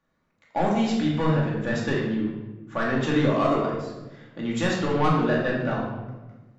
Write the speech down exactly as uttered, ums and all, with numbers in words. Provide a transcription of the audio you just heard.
All these people have invested in you, financially or otherwise, and you just don't want to let them down.